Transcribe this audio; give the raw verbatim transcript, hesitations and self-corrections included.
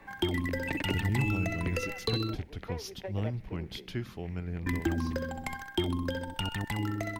The new highway is expected to cost nine point two four million dollars.